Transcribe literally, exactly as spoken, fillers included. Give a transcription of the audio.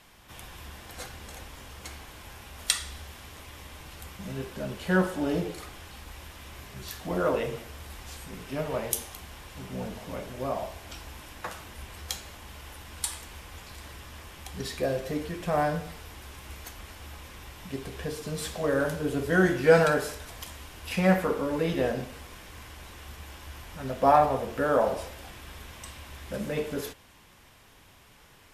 And if done carefully and squarely, generally are going quite well. Just got to take your time, get the piston square. There's a very generous chamfer or lead-in on the bottom of the barrels that make this